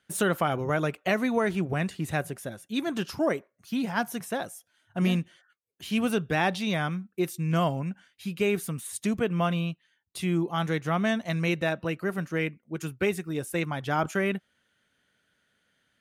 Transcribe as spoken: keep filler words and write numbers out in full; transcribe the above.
certifiable, right? Like everywhere he went, he's had success. Even Detroit, he had success. I mean, yeah. he was a bad G M. It's known. He gave some stupid money to Andre Drummond and made that Blake Griffin trade, which was basically a save my job trade.